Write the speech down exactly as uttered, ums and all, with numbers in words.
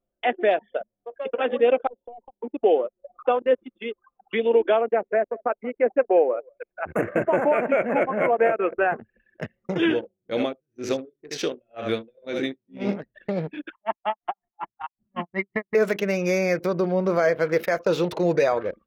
é festa. E o brasileiro faz festa muito boa. Então decidi vir no lugar onde a festa sabia que ia ser boa. Uma boa desculpa, pelo menos, né? Bom, é uma decisão questionável, mas enfim. Tenho certeza que ninguém, todo mundo vai fazer festa junto com o belga.